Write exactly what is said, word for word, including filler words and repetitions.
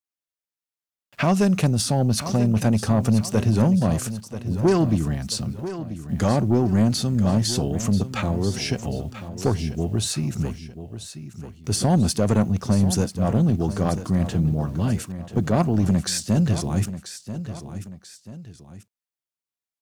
How then can the psalmist claim with any confidence that his own life will be ransomed? God will ransom my soul from the power of Sheol, for he will receive me. The psalmist evidently claims that not only will God grant him more life, but God will even extend his life.